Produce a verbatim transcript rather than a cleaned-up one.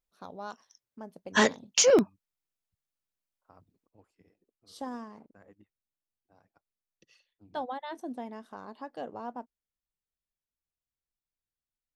ค่ะว่า มันจะเป็นยั อะ งไง จู้ ครับ โอเค เออ ใช่ ๆ ได้ไอเดีย ได้ครับ อืแต่ม ว่าน่าสนใจนะคะ ถ้าเกิดว่าแบบ